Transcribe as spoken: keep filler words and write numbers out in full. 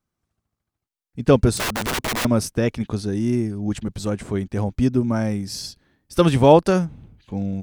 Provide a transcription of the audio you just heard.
Então, pessoal, devido a problemas técnicos aí, o último episódio foi interrompido, mas estamos de volta com